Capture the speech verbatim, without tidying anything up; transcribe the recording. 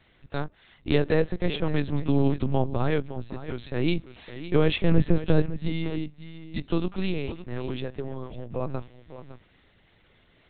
tá? E até essa questão mesmo do, do mobile que você trouxe aí, eu acho que é a necessidade de, de todo cliente, né? Hoje já tem uma, uma plataforma